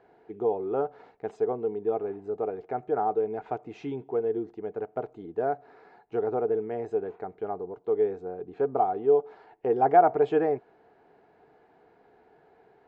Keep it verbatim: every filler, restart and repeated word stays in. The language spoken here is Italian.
gol, che è il secondo miglior realizzatore del campionato e ne ha fatti cinque nelle ultime tre partite, giocatore del mese del campionato portoghese di febbraio. E la gara precedente